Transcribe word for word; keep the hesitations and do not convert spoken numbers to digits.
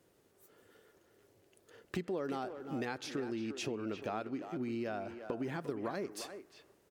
People are not naturally children of God, we, we, uh, but we have the right